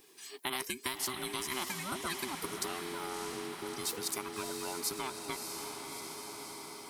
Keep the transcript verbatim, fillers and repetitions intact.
And I think that certainly doesn't happen right. I think that uh, this was kind of like a wrong cigar.